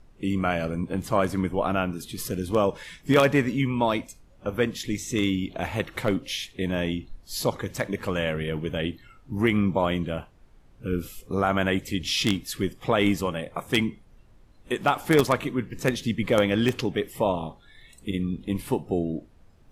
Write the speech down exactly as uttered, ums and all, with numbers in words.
email and, and ties in with what Ananda's just said as well. The idea that you might eventually see a head coach in a soccer technical area with a ring binder of laminated sheets with plays on it, I think it, that feels like it would potentially be going a little bit far in, in football.